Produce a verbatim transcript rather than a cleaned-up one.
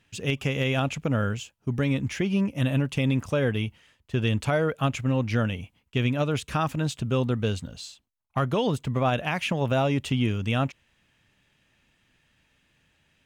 aka entrepreneurs, who bring intriguing and entertaining clarity to the entire entrepreneurial journey, giving others confidence to build their business. Our goal is to provide actionable value to you, the entrepreneur.